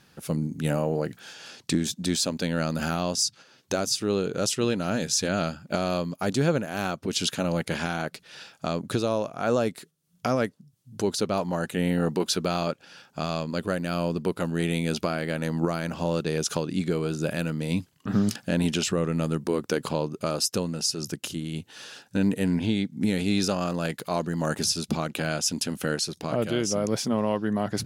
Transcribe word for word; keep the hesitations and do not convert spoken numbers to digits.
if I'm, you know, like do, do something around the house. That's really, that's really nice. Yeah. Um, I do have an app, which is kind of like a hack, uh, cause I'll, I like, I like books about marketing or books about, um, like right now, the book I'm reading is by a guy named Ryan Holiday. It's called Ego is the Enemy. Mm-hmm. And he just wrote another book that called uh, Stillness is the Key. And and he, you know, he's on like Aubrey Marcus's podcast and Tim Ferriss's podcast. Oh, dude, I listen on Aubrey Marcus